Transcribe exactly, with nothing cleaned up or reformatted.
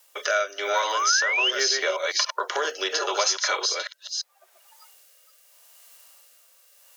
The New Orleans several years ago, reportedly to the West Coast.